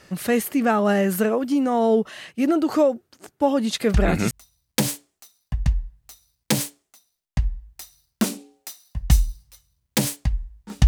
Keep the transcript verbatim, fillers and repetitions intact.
festivale s rodinou, jednoducho v pohodičke v Bratislave. Mm-hmm.